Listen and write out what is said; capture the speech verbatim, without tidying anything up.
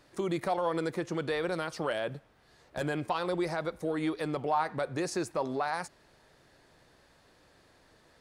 foodie color on in the kitchen with David, and that's red. And then finally we have it for you in the black, but this is the last